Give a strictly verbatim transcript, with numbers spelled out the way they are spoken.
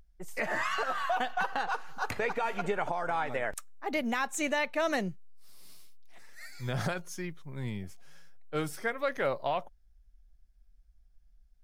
Thank God you did a hard eye there. I did not see that coming. Nazi, please. It was kind of like a awkward